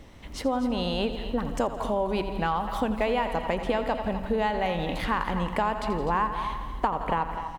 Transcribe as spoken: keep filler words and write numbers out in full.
ช่วงนี้หลังจบโควิดเนาะคนก็อยากจะไปเที่ยวกับเพื่อนๆอะไรอย่างนี้ค่ะอันนี้ก็ถือว่าตอบรับ